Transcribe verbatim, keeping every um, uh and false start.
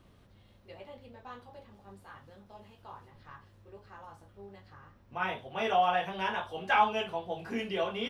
เดี๋ยวให้ทางทีมแม่บ้านเข้าไปทำความสะอาดเบื้องต้นให้ก่อนนะคะคุณลูกค้ารอสักครู่นะคะไม่ผมไม่รออะไรทั้งนั้นอ่ะผมจะเอาเงินของผมคืนเดี๋ยวนี้